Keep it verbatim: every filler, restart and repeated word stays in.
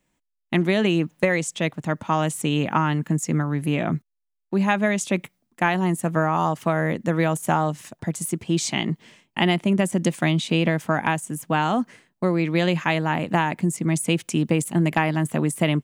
and really very strict with our policy on consumer review. We have very strict guidelines overall for the real self participation. And I think that's a differentiator for us as well, where we really highlight that consumer safety based on the guidelines that we set in